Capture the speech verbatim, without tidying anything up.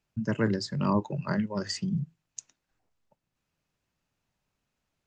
relacionado con algo así.